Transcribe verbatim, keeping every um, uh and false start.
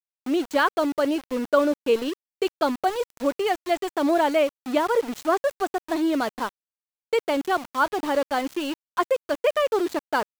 मी ज्या कंपनीत गुंतवणूक केली ती कंपनीच खोटी असल्याचे समोर आलेय यावर विश्वासच बसत नाहीये माझा. ते त्यांच्या भागधारकांशी असे कसे काय करू शकतात?